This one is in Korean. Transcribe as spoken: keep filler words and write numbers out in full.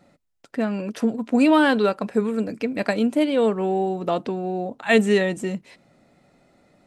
그냥 조- 보기만 해도 약간 배부른 느낌? 약간 인테리어로 나도 알지, 알지.